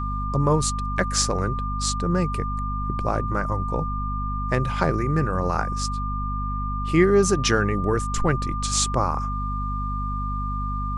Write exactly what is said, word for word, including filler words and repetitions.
"A most excellent stomachic," replied my uncle, "and highly mineralized. Here is a journey worth twenty to Spa."